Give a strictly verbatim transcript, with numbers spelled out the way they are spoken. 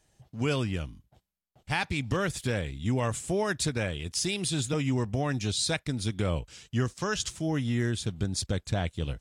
William. Happy birthday. You are four today. It seems as though you were born just seconds ago. Your first four years have been spectacular.